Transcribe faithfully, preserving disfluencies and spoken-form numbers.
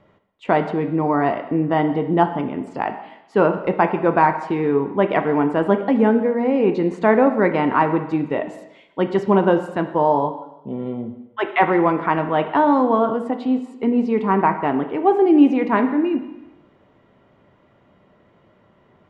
tried to ignore it and then did nothing instead. So if, if I could go back to, like everyone says, like a younger age and start over again, I would do this. Like just one of those simple, mm. like everyone kind of like, oh, well, it was such easy, an easier time back then. Like it wasn't an easier time for me.